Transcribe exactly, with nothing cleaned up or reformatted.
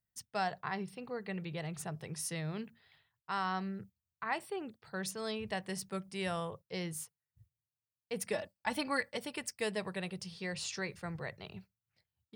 but I think we're going to be getting something soon. Um, I think personally that this book deal is, it's good. I think we're, I think it's good that we're going to get to hear straight from Brittany.